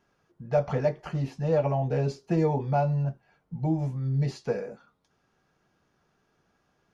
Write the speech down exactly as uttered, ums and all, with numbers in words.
D'après l'actrice néerlandaise Theo Man Bouwmeester.